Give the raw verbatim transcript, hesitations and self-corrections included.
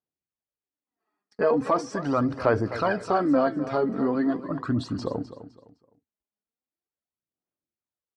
Er umfasst die Landkreise Crailsheim, Mergentheim, Öhringen und Künzelsau.